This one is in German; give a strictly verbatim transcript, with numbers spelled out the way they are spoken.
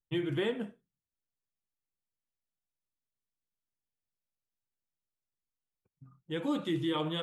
Über wem? Ja gut, die, die haben ja